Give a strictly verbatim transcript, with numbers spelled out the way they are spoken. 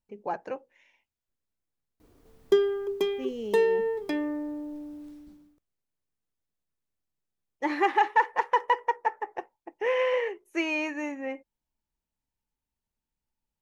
veinticuatro. Sí. Sí, sí, sí.